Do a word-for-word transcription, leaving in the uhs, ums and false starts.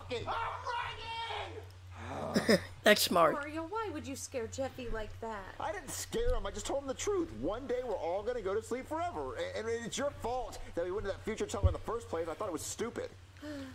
That's smart. Mario, why would you scare Jeffy like that? I didn't scare him. I just told him the truth. One day we're all going to go to sleep forever. And it's your fault that we went to that future tunnel in the first place. I thought it was stupid.